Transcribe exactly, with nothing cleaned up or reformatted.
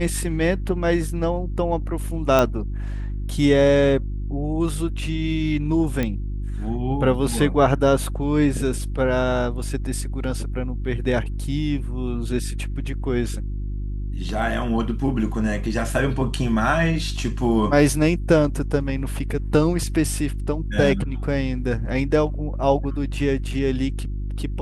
conhecimento, mas não tão aprofundado, que é o uso de nuvem para você Boa. guardar as coisas, para você ter segurança para não perder arquivos, esse tipo de coisa. Já é um outro público, né? Que já sabe um pouquinho mais, tipo. Mas nem tanto também, não fica tão específico, tão É, técnico ainda. Ainda é algum, algo do dia a dia ali que, que